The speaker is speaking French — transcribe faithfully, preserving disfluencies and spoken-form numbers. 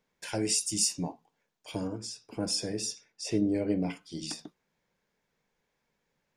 Travestissement. Prince, princesse, seigneur et marquise.